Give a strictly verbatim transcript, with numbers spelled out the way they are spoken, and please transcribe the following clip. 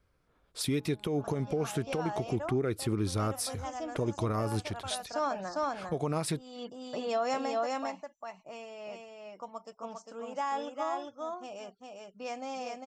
Svijet je to u kojem postoji toliko kultura i civilizacija, toliko različitosti. Oko nas je